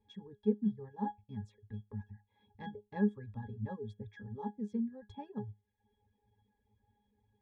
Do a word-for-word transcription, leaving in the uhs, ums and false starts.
"You would give me your luck," answered Big Brother, "and everybody knows that your luck is in your tail."